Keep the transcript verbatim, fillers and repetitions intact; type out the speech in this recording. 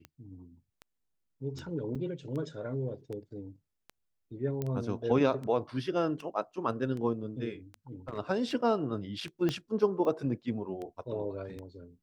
음. 참 연기를 정말 잘한 것 같아요. 그 이병헌 맞아. 거의 배우님. 뭐 한 두 시간 좀 안 되는 거였는데 음, 음. 한 한 시간 한 이십 분, 십 분 정도 같은 느낌으로 봤던 것 어, 같아. 맞아요, 맞아요.